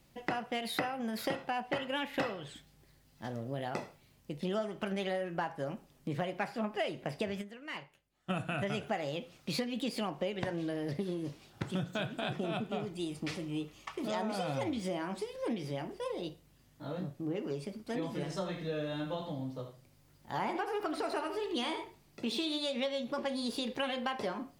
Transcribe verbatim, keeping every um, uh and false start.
Pas faire ça, on ne sait pas faire grand-chose. Alors voilà. Et puis l'autre prenait le bâton. Il ne fallait pas se tromper, parce qu'il y avait cette remarque. Il fallait pareil. Puis celui qui se trompait, par exemple, c'est amusant, c'est amusant, c'est amusant, vous savez. Ah oui? Oui, oui, c'est tout amusant. Et on faisait ça avec le, un bâton comme ça? Ah, un bâton comme ça, ça faisait bien. Puis si j'avais une compagnie ici, il prenait le bâton.